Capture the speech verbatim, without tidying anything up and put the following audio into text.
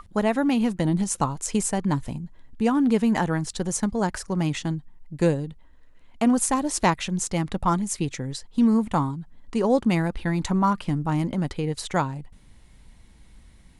Whatever may have been in his thoughts, he said nothing, beyond giving utterance to the simple exclamation, "Good," and with satisfaction stamped upon his features, he moved on, the old mare appearing to mock him by an imitative stride.